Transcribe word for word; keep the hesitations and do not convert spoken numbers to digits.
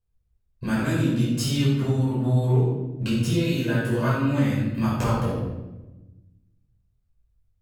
ma rangigi tye buru buru gitye i latuko angwen ma papo.